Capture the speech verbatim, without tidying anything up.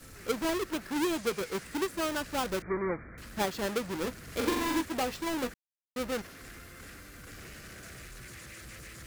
Özellikle kıyı Ege'de etkili sağanaklar bekleniyor. Perşembe günü Ege bölgesi başta olmak üzere